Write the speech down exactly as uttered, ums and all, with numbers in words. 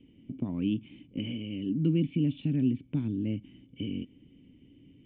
Poi eh, doversi lasciare alle spalle eh,